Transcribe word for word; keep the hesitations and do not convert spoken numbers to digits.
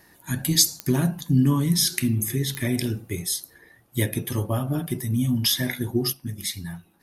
Aquest plat no és que em fes gaire el pes, ja que trobava que tenia un cert regust medicinal.